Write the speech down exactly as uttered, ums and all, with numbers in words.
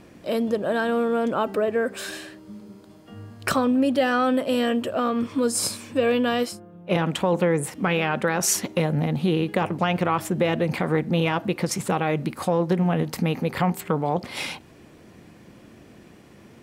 and the nine one one operator calmed me down and um, was very nice. And told her my address, and then he got a blanket off the bed and covered me up because he thought I would be cold and wanted to make me comfortable.